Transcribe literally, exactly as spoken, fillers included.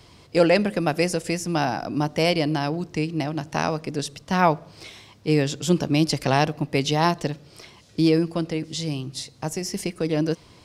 Eu lembro que uma vez eu fiz uma matéria na U T I neonatal aqui do hospital, eu, juntamente, é claro, com o pediatra, e eu encontrei... Gente, às vezes você fica olhando...